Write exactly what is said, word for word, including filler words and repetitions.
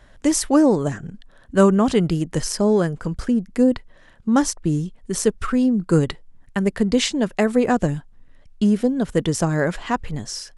This will, then, though not indeed the sole and complete good, must be the supreme good and the condition of every other, even of the desire of happiness,